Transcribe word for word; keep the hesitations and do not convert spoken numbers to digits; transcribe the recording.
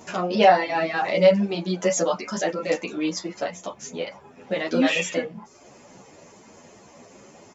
Yeah, yeah, yeah. And then maybe that's about it because I don't dare to take risks with like stocks yet when I don't you understand. Should.